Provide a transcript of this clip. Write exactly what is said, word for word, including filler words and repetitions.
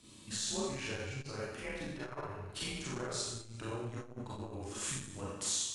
These sluggish engines I panted down and came to rest in the young glow of the few lights.